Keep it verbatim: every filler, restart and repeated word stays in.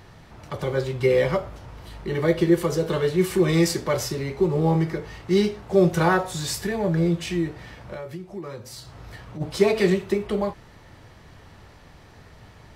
através de guerra, ele vai querer fazer através de influência e parceria econômica e contratos extremamente uh, vinculantes. O que é que a gente tem que tomar